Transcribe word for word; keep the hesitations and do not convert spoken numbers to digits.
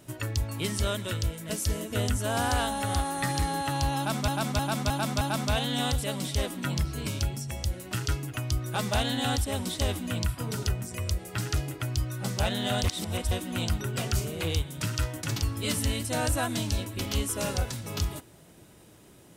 inzondo yena sebenza hamba hamba hamba hamba hamba niyothenga chef ngidlise hamba niyothenga chef ngifunze hamba niyothenga chef ngibulale izitha zami ngiphilisa kakhulu